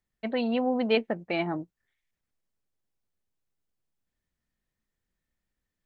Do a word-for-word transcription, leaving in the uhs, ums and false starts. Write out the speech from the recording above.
तो ये मूवी देख सकते हैं हम।